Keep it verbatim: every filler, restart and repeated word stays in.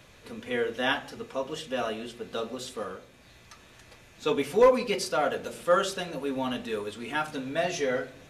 Compare that to the published values for Douglas fir. So before we get started, the first thing that we want to do is we have to measure